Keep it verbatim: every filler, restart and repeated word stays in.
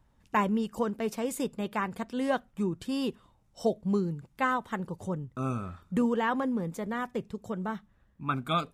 แต่มีคนไปใช้สิทธิ์ในการคัดเลือกอยู่ที่ หกหมื่นเก้าพัน กว่าคนเออดูแล้วมันเหมือนจะน่าติดทุกคนป่ะมันก็